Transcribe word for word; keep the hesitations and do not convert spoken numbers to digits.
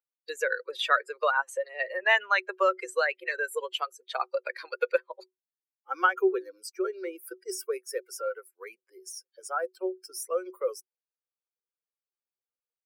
dessert with shards of glass in it. And then, like, the book is like, you know, those little chunks of chocolate that come with the bill. I'm Michael Williams. Join me for this week's episode of Read This as I talk to Sloane Crosley.